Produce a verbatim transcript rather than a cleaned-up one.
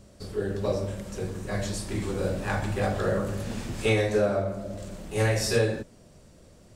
It's very pleasant to actually speak with a happy cab driver. And, uh, and I said,